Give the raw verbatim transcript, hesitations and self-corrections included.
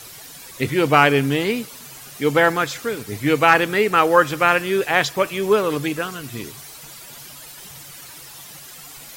If you abide in me, you'll bear much fruit. If you abide in me, my words abide in you. Ask what you will, it'll be done unto you.